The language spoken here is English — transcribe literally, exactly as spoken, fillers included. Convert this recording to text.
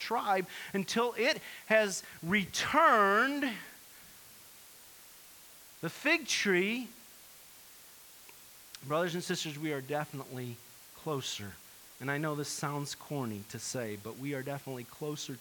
tribe until it has returned the fig tree. Brothers and sisters, we are definitely closer. And I know this sounds corny to say, but we are definitely closer